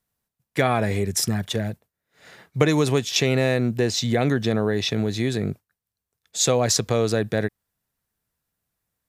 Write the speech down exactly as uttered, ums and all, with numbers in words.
God, I hated Snapchat. But it was what Shayna and this younger generation was using. So I suppose I'd better